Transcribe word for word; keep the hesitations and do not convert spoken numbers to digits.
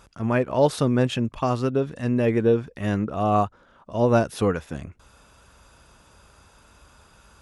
I might also mention positive and negative and uh, all that sort of thing.